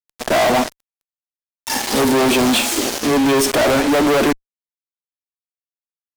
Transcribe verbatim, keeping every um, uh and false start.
Calma. Meu Deus, gente. Meu Deus, cara. E agora?